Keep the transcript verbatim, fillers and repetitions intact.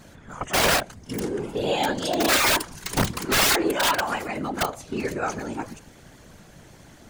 Yeah, yeah. I already know how to play Rainbow Belts here. Do I really have to?